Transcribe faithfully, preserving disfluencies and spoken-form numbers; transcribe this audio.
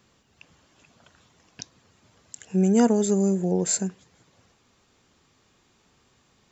у меня розовые волосы